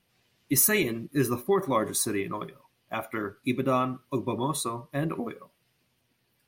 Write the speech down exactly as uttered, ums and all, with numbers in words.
Isayin is the fourth largest city in Oyo, after Ibadan, Ogbomoso and Oyo.